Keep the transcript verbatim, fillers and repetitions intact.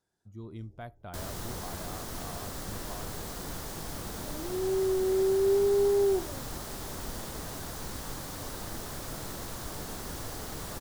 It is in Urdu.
جو امپیکٹ آیا وہ آیا